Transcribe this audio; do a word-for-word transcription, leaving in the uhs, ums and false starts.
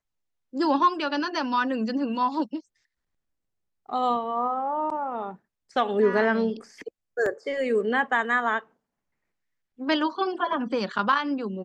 อยู่ห้องเดียวกันตั้งแต่มหนึ่งจนถึงมหกอ๋อส่องอใช่ยู่กำลังเสิร์ชชื่ออยู่หน้าตาน่ารักเป็นลูกครึ่งฝรั่งเศสค่ะบ้านอยู่หมู่